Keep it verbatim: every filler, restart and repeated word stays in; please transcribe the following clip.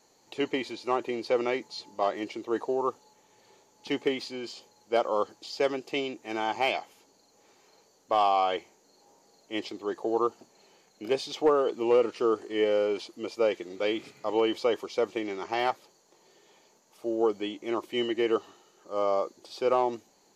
two pieces nineteen seven eighths by inch and three quarter, two pieces that are seventeen and a half by inch and three quarter. And this is where the literature is mistaken. They, I believe, say for seventeen and a half for the inner fumigator uh, to sit on.